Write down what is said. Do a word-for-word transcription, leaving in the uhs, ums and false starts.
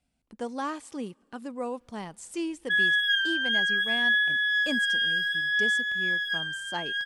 But the last leaf of the row of plants seized the beast even as he ran, and instantly he disappeared from sight.